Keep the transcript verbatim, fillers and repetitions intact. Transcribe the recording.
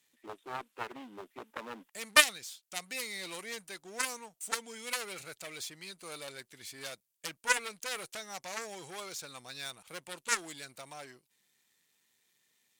Eso es terrible, ciertamente. En Banes, también en el oriente cubano, fue muy breve el restablecimiento de la electricidad. El pueblo entero está en apagón hoy jueves en la mañana, reportó William Tamayo.